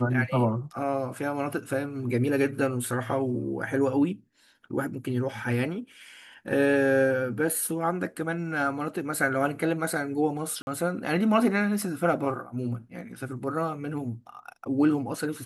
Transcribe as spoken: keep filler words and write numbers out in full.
أيوة يعني طبعا. اه فيها مناطق فاهم جميلة جدا بصراحة وحلوة قوي، الواحد ممكن يروحها يعني. آه بس وعندك كمان مناطق مثلا لو هنتكلم مثلا جوه مصر مثلا، يعني دي المناطق اللي انا نفسي اسافرها بره عموما، يعني اسافر بره منهم اولهم اصلا نفسي